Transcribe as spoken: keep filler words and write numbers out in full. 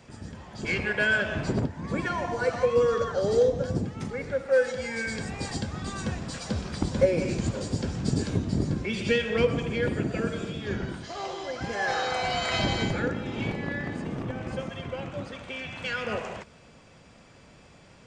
And you're done. We don't like the word old. We prefer to use age. He's been roping here for thirty years. Holy cow! thirty years. He's got so many buckles he can't count them.